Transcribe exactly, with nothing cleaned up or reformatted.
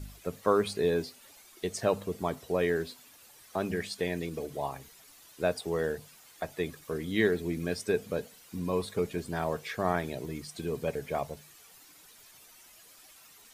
The first is it's helped with my players understanding the why. That's where I think for years we missed it, but most coaches now are trying at least to do a better job of it.